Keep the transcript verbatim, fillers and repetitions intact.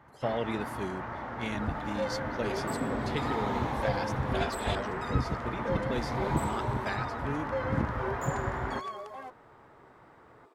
quality of the food in these places, particularly fast, fast casual places, but even the places that are not fast food,